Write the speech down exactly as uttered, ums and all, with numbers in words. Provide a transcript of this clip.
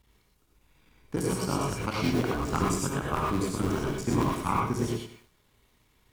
Deshalb saß Fatima am Samstag der Beatmungsmann in seinem Zimmer und fragte sich: